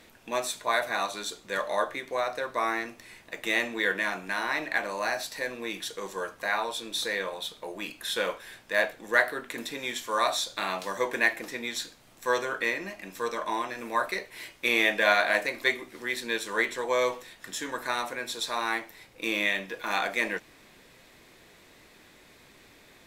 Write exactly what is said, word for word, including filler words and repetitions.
month supply of houses. There are people out there buying. Again, we are now nine out of the last ten weeks over a thousand sales a week. So that record continues for us. Uh, we're hoping that continues further in and further on in the market. And uh, I think the big reason is the rates are low, consumer confidence is high, and uh, again, there's